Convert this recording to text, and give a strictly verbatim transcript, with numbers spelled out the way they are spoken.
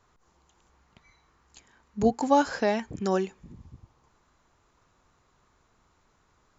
буква х ноль